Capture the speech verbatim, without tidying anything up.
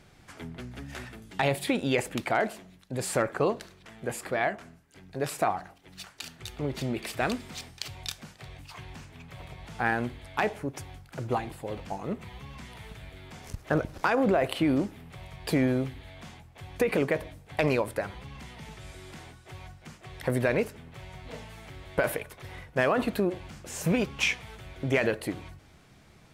I have three E S P cards, the circle, the square, and the star. I'm going to mix them. And I put a blindfold on. And I would like you to take a look at any of them. Have you done it? Yes. Perfect. Now I want you to switch the other two.